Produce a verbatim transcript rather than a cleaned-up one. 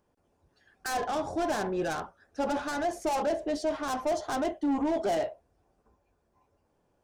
الان خودم میرم تا به همه ثابت بشه حرفاش همه دروغه.